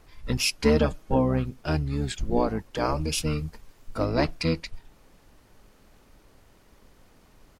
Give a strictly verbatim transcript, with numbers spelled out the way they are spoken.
Instead of pouring unused water down the sink, collect it